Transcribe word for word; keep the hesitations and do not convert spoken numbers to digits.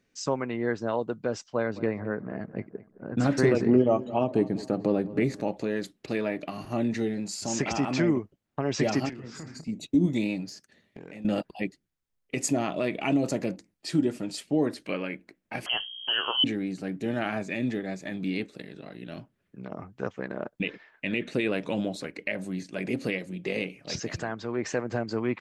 so many years now. All the best players are getting hurt, man. Like, it's not crazy. To like move off topic and stuff, but like baseball players play like a hundred and some sixty-two, one sixty-two, yeah, one sixty-two games, yeah. and uh, like it's not like I know it's like a two different sports, but like I feel injuries like they're not as injured as N B A players are, you know. No, definitely not. They, and they play like almost like every like they play every day, like six times a week, seven times a week.